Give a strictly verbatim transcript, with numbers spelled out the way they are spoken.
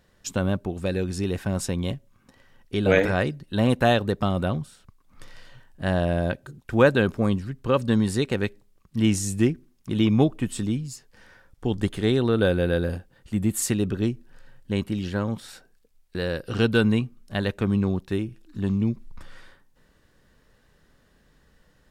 justement pour valoriser l'effet enseignant et l'entraide, ouais. l'interdépendance. Euh, toi, d'un point de vue de prof de musique, avec les idées et les mots que tu utilises pour décrire là, la, la, la, la, l'idée de célébrer l'intelligence, le, redonner à la communauté le nous.